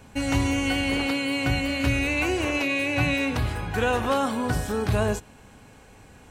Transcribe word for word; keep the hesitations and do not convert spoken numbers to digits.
द्रवहु सुगस